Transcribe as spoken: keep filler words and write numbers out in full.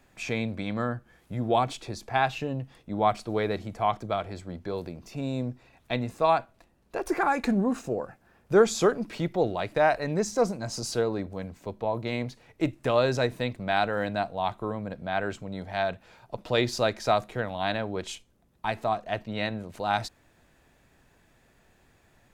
Shane Beamer, you watched his passion, you watched the way that he talked about his rebuilding team, and you thought, that's a guy I can root for. There are certain people like that, and this doesn't necessarily win football games. It does, I think, matter in that locker room, and it matters when you've had a place like South Carolina, which I thought at the end of last